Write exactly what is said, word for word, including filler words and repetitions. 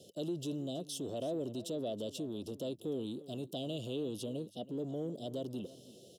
अलीजींना सुहरावर्दीच्या वादाची वैधताय कळ्ळी आनी ताणें हे येवजणेक आपलो मौन आदार दिलो.